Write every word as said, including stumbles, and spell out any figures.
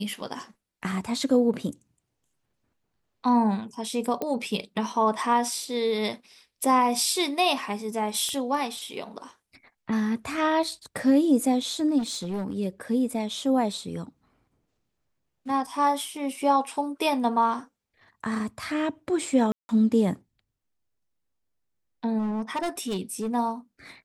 你说的。啊，它是个物品。嗯，它是一个物品，然后它是在室内还是在室外使用的？啊，它是可以在室内使用，也可以在室外使用。那它是需要充电的吗？啊，它不需要充电。嗯，它的体积呢？